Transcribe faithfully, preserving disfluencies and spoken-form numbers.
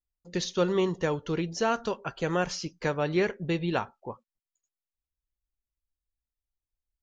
Fu testualmente autorizzato a chiamarsi cavalier Bevilacqua.